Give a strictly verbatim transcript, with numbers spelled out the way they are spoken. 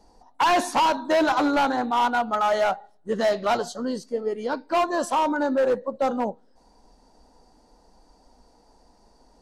ऐसा दिल अल्लाह ने मां ना बनाया जिसे गल सुनी इसके मेरी अक्खां दे सामने मेरे पुत्र नूं